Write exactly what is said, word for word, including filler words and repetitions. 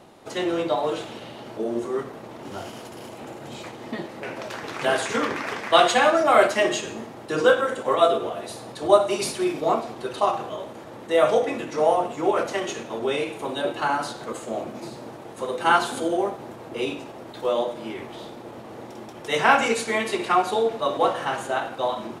ten million dollars overnight. That's true. By channeling our attention, deliberate or otherwise, to what these three want to talk about, they are hoping to draw your attention away from their past performance for the past four, eight, twelve years. They have the experience in counsel, but what has that gotten